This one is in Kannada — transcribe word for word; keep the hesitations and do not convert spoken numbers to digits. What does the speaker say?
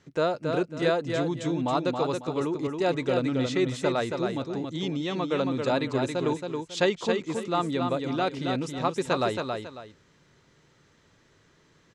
ನೃತ್ಯ, ಜೂಜು, ಮಾದಕ ವಸ್ತುಗಳು ಇತ್ಯಾದಿಗಳನ್ನು ನಿಷೇಧಿಸಲಾಯಿತು ಮತ್ತು ಈ ನಿಯಮಗಳನ್ನು ಜಾರಿಗೊಳಿಸಲು ಶೈಖುಲ್ ಇಸ್ಲಾಂ ಎಂಬ ಇಲಾಖೆಯನ್ನು ಸ್ಥಾಪಿಸಲಾಯಿತು.